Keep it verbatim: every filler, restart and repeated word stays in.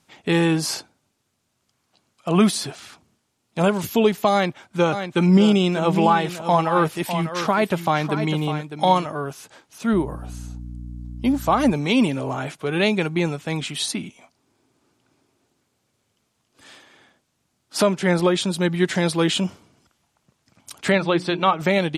is elusive. You'll never fully find the, the meaning of life on earth if you try to find the meaning on earth through earth. You can find the meaning of life, but it ain't going to be in the things you see. Some translations, maybe your translation, translates it not vanity,